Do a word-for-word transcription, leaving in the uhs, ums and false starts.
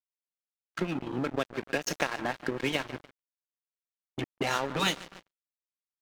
พรุ่งนี้มันวันหยุดราชการนะดูหรือยังยาวด้วย